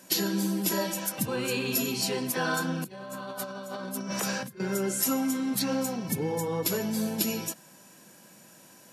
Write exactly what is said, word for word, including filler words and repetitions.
正在回旋荡漾，歌颂着我们的